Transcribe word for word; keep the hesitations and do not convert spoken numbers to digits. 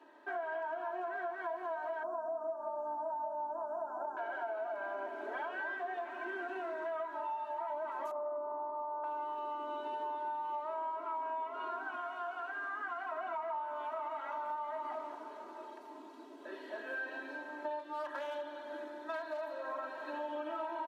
محمد رسول الله